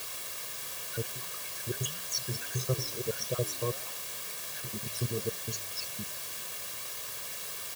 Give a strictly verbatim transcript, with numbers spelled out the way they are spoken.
Zivilstaatsgesellschaft oder Staatsrat für die Zimmerbetriebsbetrieb.